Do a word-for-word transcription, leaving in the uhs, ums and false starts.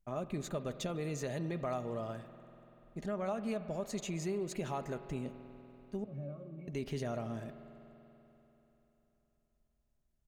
कहा कि उसका बच्चा मेरे जहन में बड़ा हो रहा है, इतना बड़ा कि अब बहुत सी चीज़ें उसके हाथ लगती हैं, तो वो हैरान देखे जा रहा है।